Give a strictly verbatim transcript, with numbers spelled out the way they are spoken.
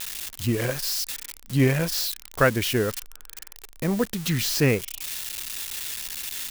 "Yes, yes," cried the sheriff. "And what did you say?"